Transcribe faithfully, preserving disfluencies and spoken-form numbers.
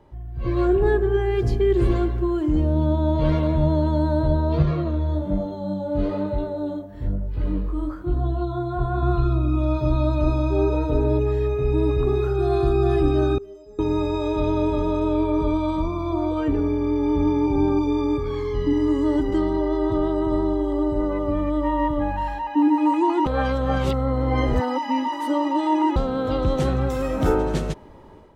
Надвечір за поля покохала, покохала я долю молоду, молода, я півцова.